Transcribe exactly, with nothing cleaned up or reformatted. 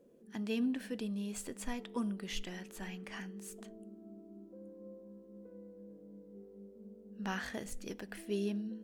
an dem du für die nächste Zeit ungestört sein kannst. Mache es dir bequem